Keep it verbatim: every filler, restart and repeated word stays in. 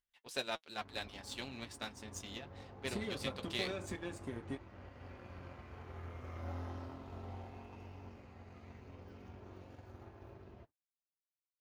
O sea, la, la planeación no es tan sencilla, pero sí, yo siento sea, tú que... puedes decirles que tiene...